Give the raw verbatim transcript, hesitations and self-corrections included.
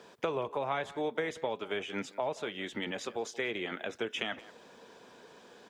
The local high school baseball divisions also use Municipal Stadium as their championship.